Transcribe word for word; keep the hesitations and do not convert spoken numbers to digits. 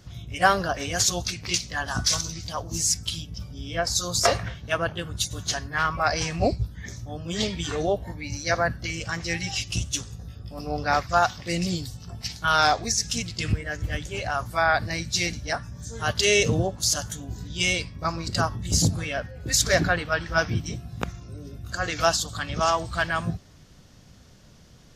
era nga eyasookedde ddala bamuyita Wizkid yeyasoose yabadde mu kifo kya namba emu. Omuyimbi owokubiri yabadde Angelique Kidjo ono ng'ava Benin. Uh, Wizkid temwerabira ye ava Nigeria. Ate owokusatu ye bamuyita P Square. P Square kale bali babiri kale basooka ne baawukanamu.